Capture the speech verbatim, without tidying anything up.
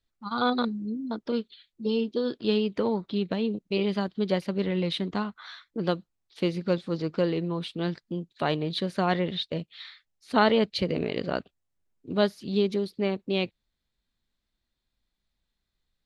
हाँ हाँ, तो यही तो यही तो कि भाई मेरे साथ में जैसा भी रिलेशन था, मतलब फिजिकल फिजिकल इमोशनल फाइनेंशियल सारे रिश्ते सारे अच्छे थे मेरे साथ। बस ये जो उसने अपनी